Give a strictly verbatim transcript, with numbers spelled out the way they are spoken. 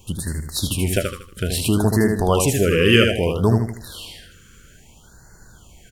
Si tu, si tu veux faire, enfin, si tu veux continuer de progresser, il faut aller ailleurs, quoi. Donc,